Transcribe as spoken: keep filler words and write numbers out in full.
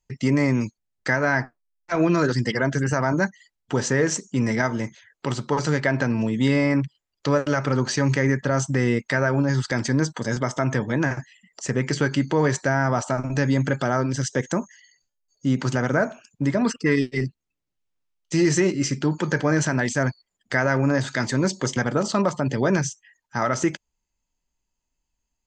que tienen cada, cada uno de los integrantes de esa banda, pues es innegable. Por supuesto que cantan muy bien, toda la producción que hay detrás de cada una de sus canciones, pues es bastante buena. Se ve que su equipo está bastante bien preparado en ese aspecto. Y pues la verdad, digamos que sí, sí, sí, y si tú te pones a analizar cada una de sus canciones, pues la verdad son bastante buenas. Ahora sí,